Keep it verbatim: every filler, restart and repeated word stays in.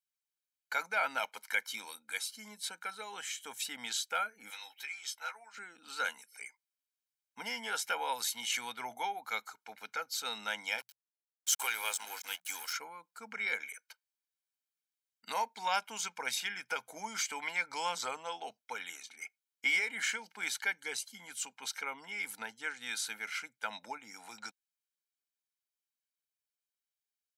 Когда она подкатила к гостинице, оказалось, что все места и внутри, и снаружи заняты. Мне не оставалось ничего другого, как попытаться нанять, сколь возможно дешево, кабриолет. Но плату запросили такую, что у меня глаза на лоб полезли, и я решил поискать гостиницу поскромнее в надежде совершить там более выгодную.